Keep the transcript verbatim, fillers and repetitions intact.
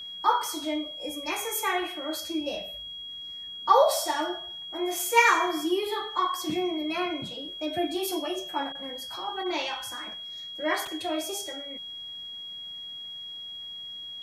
Oxygen is necessary for us to live. Also, when the cells use up oxygen and energy, they produce a waste product known as carbon dioxide. The respiratory system